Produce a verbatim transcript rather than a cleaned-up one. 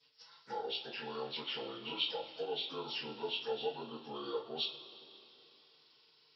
Rozpoczynających się igrzysk, a po raz pierwszy deszcza zapenetruje jakoś